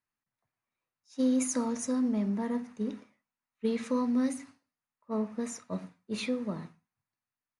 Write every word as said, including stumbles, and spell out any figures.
She is also a member of the ReFormers Caucus of Issue One.